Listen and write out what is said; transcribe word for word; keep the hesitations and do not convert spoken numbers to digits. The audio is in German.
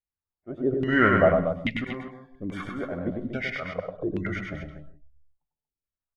Durch ihre Mühlen war Quito schon früh ein wichtiger Standort der Industrie.